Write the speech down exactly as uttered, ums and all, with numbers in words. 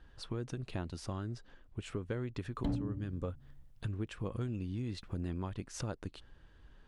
Passwords and countersigns which were very difficult to remember and which were only used when they might excite the